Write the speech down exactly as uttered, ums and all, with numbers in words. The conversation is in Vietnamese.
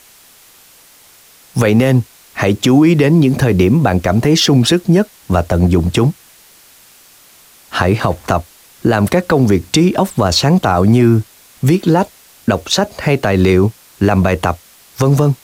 Vậy nên, hãy chú ý đến những thời điểm bạn cảm thấy sung sức nhất và tận dụng chúng. Hãy học tập, làm các công việc trí óc và sáng tạo như viết lách, đọc sách hay tài liệu, làm bài tập, vân vân.